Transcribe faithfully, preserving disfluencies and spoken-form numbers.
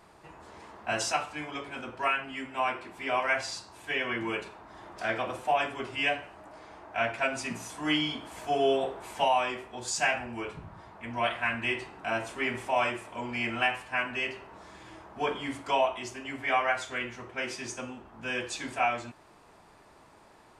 Uh, this afternoon we're looking at the brand new Nike V R S fairway wood. I uh, got the five wood here. Uh, comes in three, four, five or seven wood in right-handed, uh, three and five only in left-handed. What you've got is the new V R S range replaces the, the two thousand